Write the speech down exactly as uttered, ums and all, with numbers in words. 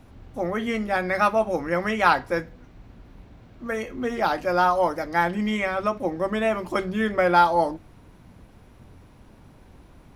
ผมก็ยืนยันนะครับว่าผมยังไม่อยากจะไม่ไม่อยากจะลาออกจากงานที่นี่ครับแล้วผมก็ไม่ได้เป็นคนยื่นใบลาออก